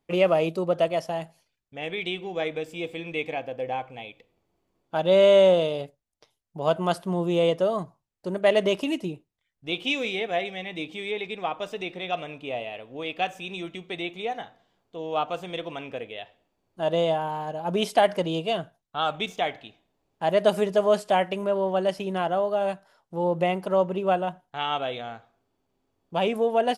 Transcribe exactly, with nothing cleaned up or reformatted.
बढ़िया भाई, तू बता कैसा है। मैं भी ठीक हूँ भाई, बस ये फिल्म देख रहा था, द डार्क नाइट। अरे बहुत मस्त मूवी है ये तो। तूने पहले देखी नहीं थी? देखी हुई है भाई, मैंने देखी हुई है, लेकिन वापस से देखने का मन किया यार। वो एक आध सीन यूट्यूब पे देख लिया ना, तो वापस से मेरे को मन कर गया। अरे यार, अभी स्टार्ट करी है क्या? हाँ, अभी स्टार्ट की। अरे तो फिर तो वो स्टार्टिंग में वो वाला सीन आ रहा होगा, वो बैंक रॉबरी वाला। हाँ भाई हाँ। भाई वो वाला